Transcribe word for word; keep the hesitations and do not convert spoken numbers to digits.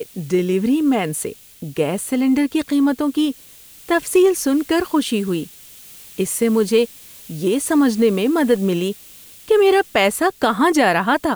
Delivery man سے gas cylinder کی قیمتوں کی تفصیل سن کر خوشی ہوئی۔ اس سے مجھے یہ سمجھنے میں مدد ملی کہ میرا پیسہ کہاں جا رہا تھا۔